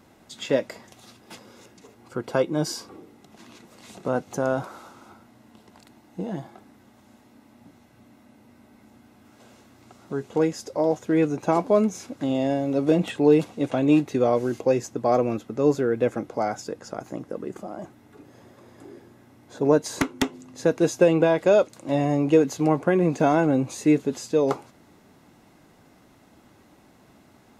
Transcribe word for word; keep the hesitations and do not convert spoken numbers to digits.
check for tightness, but uh, yeah, replaced all three of the top ones, and eventually if I need to I'll replace the bottom ones, but those are a different plastic, so I think they'll be fine. So let's set this thing back up and give it some more printing time and see if it's still